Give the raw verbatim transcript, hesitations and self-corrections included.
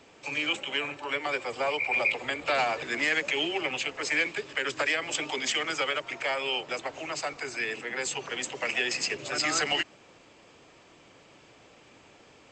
Unidos tuvieron un problema de traslado por la tormenta de nieve que hubo, lo anunció el presidente, pero estaríamos en condiciones de haber aplicado las vacunas antes del regreso previsto para el día diecisiete. Es decir, se movió.